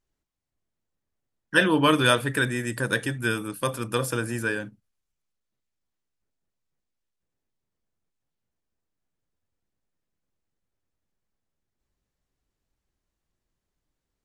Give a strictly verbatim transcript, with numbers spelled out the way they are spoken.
حلو برضو على فكرة، دي دي كانت أكيد فترة دراسة لذيذة يعني.